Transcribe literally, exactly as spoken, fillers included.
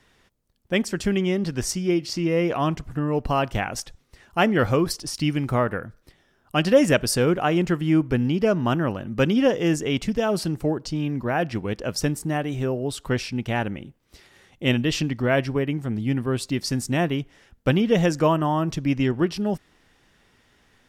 Thanks for tuning in to the C H C A Entrepreneurial Podcast. I'm your host, Stephen Carter. On today's episode, I interview Bonita Munnerlyn. Bonita is a two thousand fourteen graduate of Cincinnati Hills Christian Academy. In addition to graduating from the University of Cincinnati, Bonita has gone on to be the original